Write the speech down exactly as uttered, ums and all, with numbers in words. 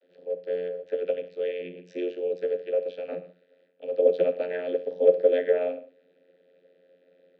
לפחות הצוות המקצועי הצהיר שהוא רוצה בתחילת השנה. המטרות של נתניה לפחות כרגע